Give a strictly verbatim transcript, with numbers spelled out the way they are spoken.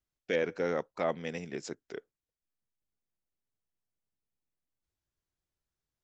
पैर का आप काम में नहीं ले सकते।